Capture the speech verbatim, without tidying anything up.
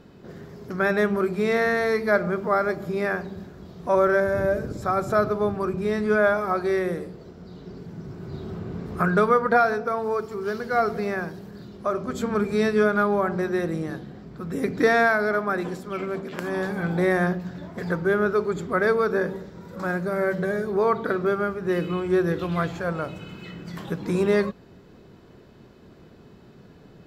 मैंने मुर्गियाँ घर में पाल रखी हैं और साथ साथ वो मुर्गियाँ जो है आगे अंडों पे बिठा देता हूँ, वो चूज़े निकालती हैं और कुछ मुर्गियाँ जो है ना वो अंडे दे रही हैं। तो देखते हैं अगर हमारी किस्मत में कितने अंडे हैं। ये डब्बे में तो कुछ पड़े हुए थे, मैंने कहा वो डब्बे में भी देख लूँ। ये देखो माशाल्लाह, ये तीन एक